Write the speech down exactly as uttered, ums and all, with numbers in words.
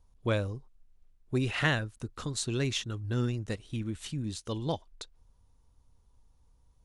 Well, we have the consolation of knowing that he refused the lot.